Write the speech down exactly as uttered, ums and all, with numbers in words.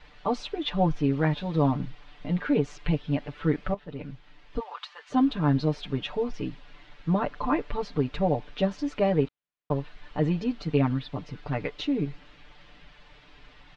Ostrich Horsey rattled on, and Chris, pecking at the fruit proffered him, thought that sometimes Ostrich Horsey might quite possibly talk just as gaily to himself as he did to the unresponsive Claggett Chew.